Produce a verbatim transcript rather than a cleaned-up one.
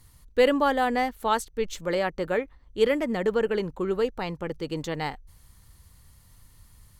பெரும்பாலான ஃபாஸ்ட்-பிட்ச் விளையாட்டுகள் இரண்டு நடுவர்களின் குழுவைப் பயன்படுத்துகின்றன.